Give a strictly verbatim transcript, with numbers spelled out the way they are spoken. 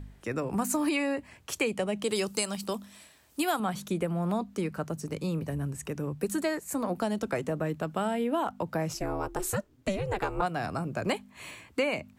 けど、まあそういう来ていただける予定の人にはまあ引き出物っていう形でいいみたいなんですけど、別でそのお金とかいただいた場合はお返しを渡すっていうのがマナーなんだね。で、